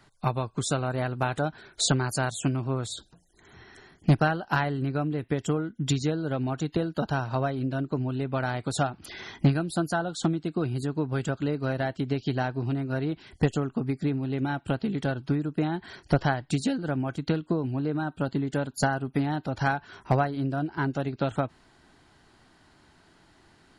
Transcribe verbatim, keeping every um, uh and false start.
अब कुशल अर्यालबाट समाचार सुन्नुहोस्। नेपाल आयल निगमले पेट्रोल, डिजेल र मट्टीतेल तथा हवाई इन्धनको मूल्य बढ़ाएको छ। निगम संचालक समितिको हिजोको बैठकले गैरातीदेखि लागू हुने गरी पेट्रोलको बिक्री मूल्यमा प्रति लिटर दुई रूपियाँ तथा डिजेल र मट्टीतेलको मूल्यमा प्रति लिटर चार रूपियाँ तथा हवाई इन्धन आन्तरिकतर्फ